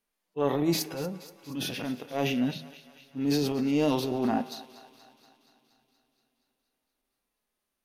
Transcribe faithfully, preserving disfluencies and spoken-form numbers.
La revista, d'unes seixanta pàgines, només es venia als abonats.